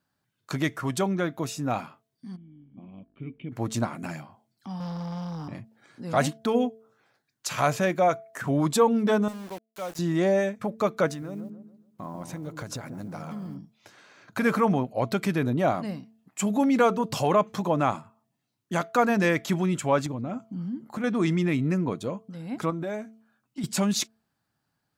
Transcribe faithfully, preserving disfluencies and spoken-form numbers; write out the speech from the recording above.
그게 교정될 것이나 음. 어, 그렇게 보진 않아요. 아, 네. 네. 아직도 자세가 교정되는 것까지의 효과까지는 어, 생각하지 않는다. 음. 근데 그럼 뭐 어떻게 되느냐? 네. 조금이라도 덜 아프거나 약간의 내 기분이 좋아지거나 음. 그래도 의미는 있는 거죠. 네. 그런데 이천십구